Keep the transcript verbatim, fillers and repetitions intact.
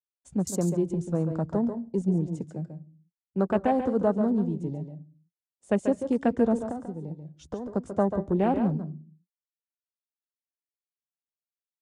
С всем детям своим котом из мультика. Но кота этого давно не видели. Соседские коты рассказывали, что он как стал популярным,